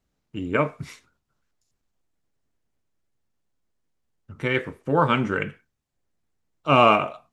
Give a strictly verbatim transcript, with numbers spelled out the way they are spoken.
Yep. Okay, for four hundred. Uh,